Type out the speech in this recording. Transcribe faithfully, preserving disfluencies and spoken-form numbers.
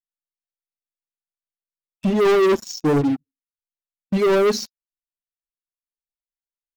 تي او اس تي او اس